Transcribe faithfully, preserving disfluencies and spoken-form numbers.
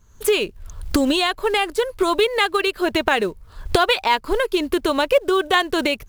যে তুমি এখন একজন প্রবীণ নাগরিক হতে পারো, তবে এখনো কিন্তু তোমাকে দুর্দান্ত দেখতে।